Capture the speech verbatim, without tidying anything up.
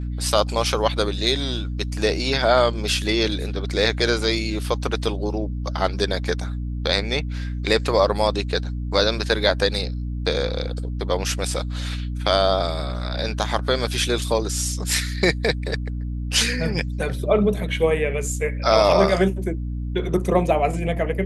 الساعة اتناشر واحدة بالليل بتلاقيها مش ليل، انت بتلاقيها كده زي فترة الغروب عندنا كده، فاهمني؟ اللي هي بتبقى رمادي كده وبعدين بترجع تاني ت- تبقى مشمسة. فانت حرفيا مفيش ليل خالص. طب طب سؤال مضحك شويه بس، لو حضرتك اه. قابلت دكتور رمزي عبد العزيز هناك قبل كده؟